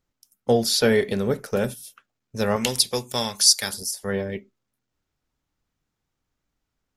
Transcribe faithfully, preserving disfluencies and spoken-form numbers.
Also in Wycliffe, there are multiple parks scattered throughout.